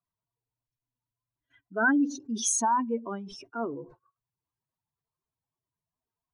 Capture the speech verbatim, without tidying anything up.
Wahrlich, ich sage euch auch,